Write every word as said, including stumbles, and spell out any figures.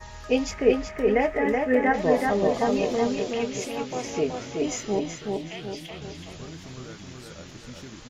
Inscript, let us read about our commitment to keep Singapore safe, peaceful,